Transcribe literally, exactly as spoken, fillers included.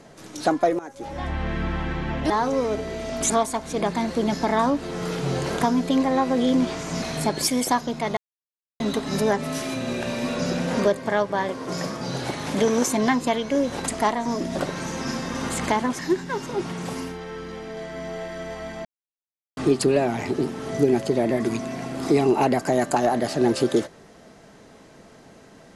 sampai mati. Laut, kalau sudah kami punya perahu, kami tinggallah begini. Susah kita ada untuk buat buat perahu balik. Dulu senang cari duit, sekarang sekarang itulah guna tidak ada duit. Yang ada kaya-kaya, ada senang sedikit.